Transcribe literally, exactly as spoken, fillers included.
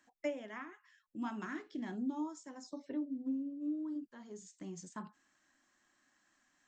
operar uma máquina, nossa, ela sofreu muita resistência, sabe.